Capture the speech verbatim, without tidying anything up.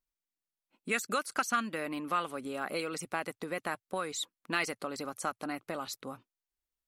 Jos Gotska Sandönin valvojia ei olisi päätetty vetää pois, naiset olisivat saattaneet pelastua.